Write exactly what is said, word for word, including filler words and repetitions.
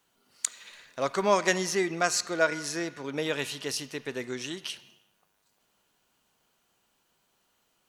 Alors, comment organiser une masse scolarisée pour une meilleure efficacité pédagogique ?